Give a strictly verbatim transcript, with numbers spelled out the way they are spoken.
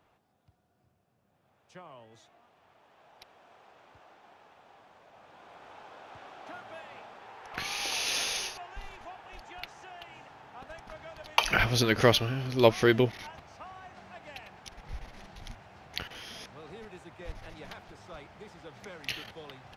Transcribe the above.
Charles. Could be. Oh, can you believe what we've just seen? I think we're going to be... That wasn't a cross, man. It was a lob free ball. Well, here it is again, and you have to say, this is a very good volley.